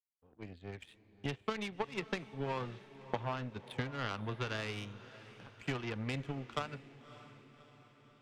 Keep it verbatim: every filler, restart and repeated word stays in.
We deserved. Yes, Bernie, what do you think was behind the turnaround? Was it a purely a mental kind of